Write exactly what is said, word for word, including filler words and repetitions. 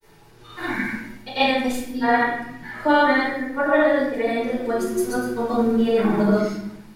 En especial, joven por los diferentes puestos o conviendo